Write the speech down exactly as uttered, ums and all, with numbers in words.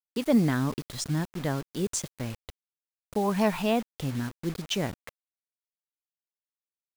Even now it was not without its effect, for her head came up with a jerk.